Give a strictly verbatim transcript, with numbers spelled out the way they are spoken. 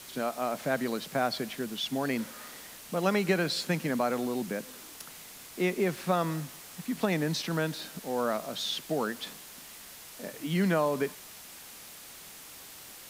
It's a, a fabulous passage here this morning. But let me get us thinking about it a little bit. If um, if you play an instrument or a, a sport, you know that